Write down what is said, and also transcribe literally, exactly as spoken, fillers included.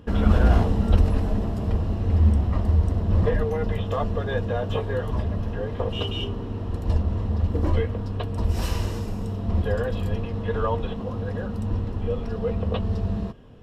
Hey, I want to be stopped by that Dacia there. Wait. Sarah, do you think you can get around this corner here? The other way?